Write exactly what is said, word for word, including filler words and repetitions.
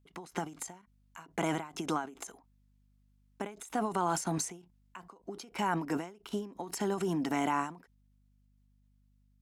postaviť sa a prevrátiť lavicu. Predstavovala som si, ako utekám k veľkým oceľovým dverám,